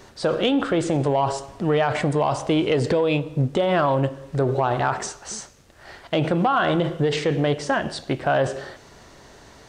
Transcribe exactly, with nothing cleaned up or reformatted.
So increasing velocity, reaction velocity is going down the y-axis. And combined, this should make sense because